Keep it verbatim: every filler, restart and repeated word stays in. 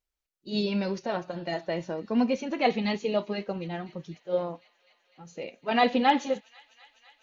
y me gusta bastante hasta eso. Como que siento que al final sí lo pude combinar un poquito, no sé. Bueno, al final sí